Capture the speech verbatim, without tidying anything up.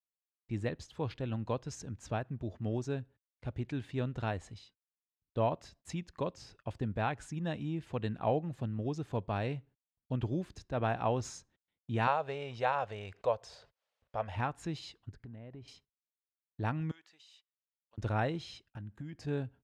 Die Selbstvorstellung Gottes im zweiten Buch Mose, Kapitel vierunddreißig. Dort zieht Gott auf dem Berg Sinai vor den Augen von Mose vorbei und ruft dabei aus: Jahwe, Jahwe, Gott, barmherzig und gnädig, langmütig und reich an Güte